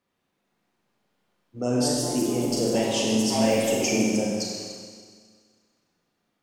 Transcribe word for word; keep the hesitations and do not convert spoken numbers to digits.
Most of the interventions made for treatment